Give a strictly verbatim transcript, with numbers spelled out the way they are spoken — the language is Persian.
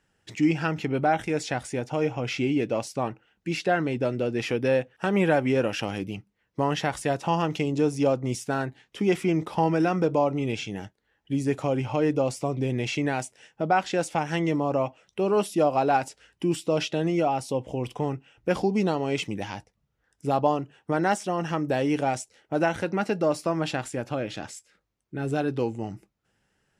جویی هم که به برخی از شخصیت‌های حاشیه‌ای داستان بیشتر میدان داده شده، همین رویه را شاهدیم و آن شخصیت‌ها هم که اینجا زیاد نیستن توی فیلم کاملاً به بار می‌نشینن. ریزه‌کاری‌های داستان دلنشین است و بخشی از فرهنگ ما را درست یا غلط، دوست داشتنی یا اعصاب خرد کن به خوبی نمایش می‌دهد. زبان و نثر آن هم دقیق است و در خدمت داستان و شخصیت‌هایش است. نظر دوم،